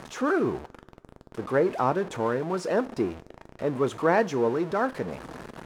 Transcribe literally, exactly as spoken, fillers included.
True, the great auditorium was empty and was gradually darkening.